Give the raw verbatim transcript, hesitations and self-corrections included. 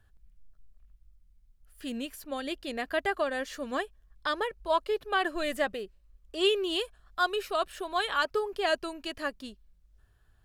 Phoenix মলে কেনাকাটা করার সময় আমার পকেটমার হয়ে যাবে এই নিয়ে আমি সবসময় আতঙ্কে আতঙ্কে থাকি।